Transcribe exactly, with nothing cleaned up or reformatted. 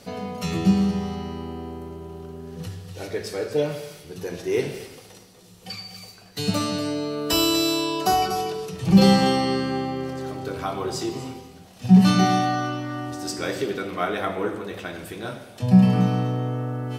Dann geht's weiter mit dem D. Jetzt kommt ein H-Moll sieben. Das ist das gleiche wie der normale H-Moll ohne kleinen Finger.